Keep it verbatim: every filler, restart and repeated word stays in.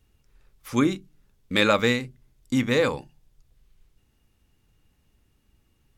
Fui, me lavé y veo.